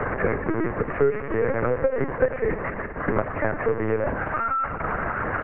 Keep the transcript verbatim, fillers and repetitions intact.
Since we use the first gear and over eight decades, we must cancel the event.